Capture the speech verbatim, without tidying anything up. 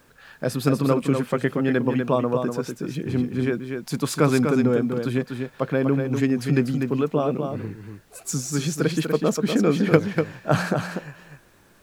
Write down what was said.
Já jsem se já na tom naučil, že fakt jako mě nebaví plánovat ty cesty, že, že, že, že, že si to zkazím ten dojem, protože pak najednou může něco nevít podle plánu. Což je strašně špatná zkušenost.